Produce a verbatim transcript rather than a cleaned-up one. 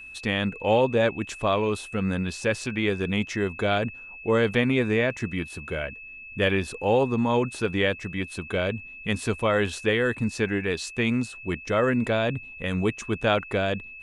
stand all that which follows from the necessity of the nature of God, or of any of the attributes of God, that is, all the modes of the attributes of God, insofar as they are considered as things which are in God, and which without God